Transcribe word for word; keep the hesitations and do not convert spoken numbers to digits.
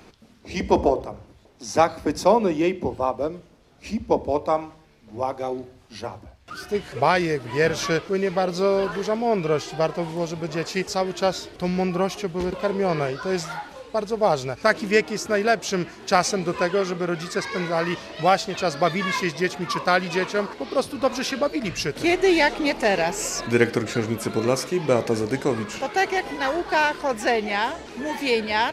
Hipopotam. Zachwycony jej powabem, hipopotam błagał żabę. Z tych bajek, wierszy płynie bardzo duża mądrość. Warto było, żeby dzieci cały czas tą mądrością były karmione i to jest bardzo ważne. Taki wiek jest najlepszym czasem do tego, żeby rodzice spędzali właśnie czas, bawili się z dziećmi, czytali dzieciom, po prostu dobrze się bawili przy tym. Kiedy jak nie teraz? Dyrektor Książnicy Podlaskiej Beata Zadykowicz. To tak jak nauka chodzenia, mówienia,